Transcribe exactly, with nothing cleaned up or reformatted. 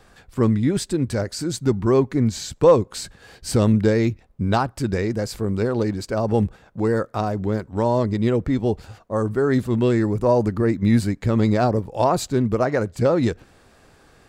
From Houston, Texas, The Broken Spokes, Someday, Not Today. That's from their latest album, Where I Went Wrong. And, you know, people are very familiar with all the great music coming out of Austin, but I got to tell you,